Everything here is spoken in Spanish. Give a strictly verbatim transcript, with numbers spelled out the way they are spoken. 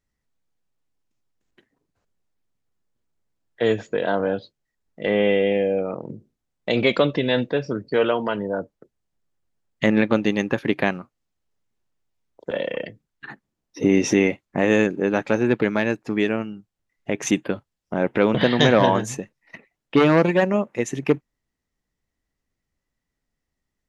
Este, a ver, eh, ¿en qué continente surgió la humanidad? En el continente africano. Eh, Sí, sí. Ahí de- de las clases de primaria tuvieron éxito. A ver, pregunta número once. ¿Qué órgano es el que